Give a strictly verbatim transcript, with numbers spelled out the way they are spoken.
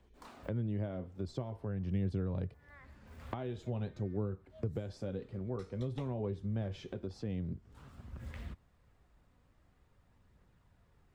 And then you have the software engineers that are like, I just want it to work the best that it can work. And those don't always mesh at the same